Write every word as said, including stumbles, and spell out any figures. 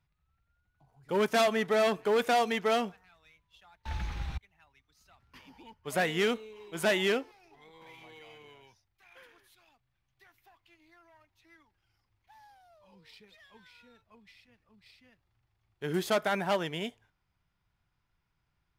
Go without me, bro. Go without me, bro. Was that you? Was that you? Oh shit, oh shit, oh shit, oh shit. Who shot down the heli? Me?